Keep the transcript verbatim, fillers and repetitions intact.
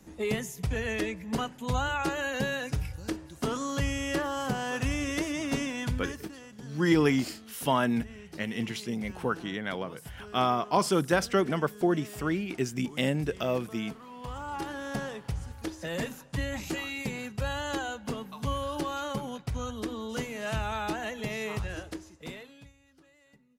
يسبق مطلعك طلي يا ريم. But it's really fun and interesting and quirky, and I love it. Uh, also, Deathstroke number forty-three is the end of the